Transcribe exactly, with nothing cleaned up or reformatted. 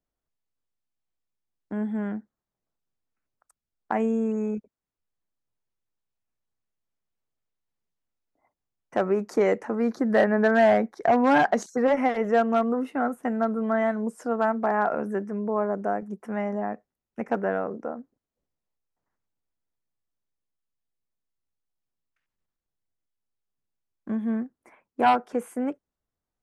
I hı. Ay! Tabii ki, tabii ki de, ne demek ama aşırı heyecanlandım şu an senin adına, yani, Mısır'ı ben bayağı özledim bu arada gitmeyeli ne kadar oldu? I hı. Ya, kesinlik